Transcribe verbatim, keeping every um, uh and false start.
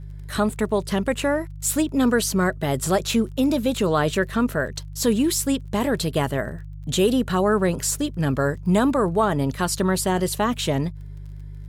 Comfortable temperature? Sleep Number Smart Beds let you individualize your comfort, so you sleep better together. J D Power ranks Sleep Number number one in customer satisfaction